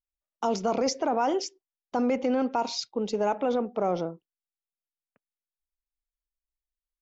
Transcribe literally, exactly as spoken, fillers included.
Els darrers treballs també tenen parts considerables en prosa.